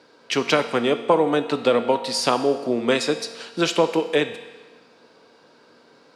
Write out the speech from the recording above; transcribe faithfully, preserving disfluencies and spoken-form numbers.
че очаквания парламентът да работи само около месец, защото е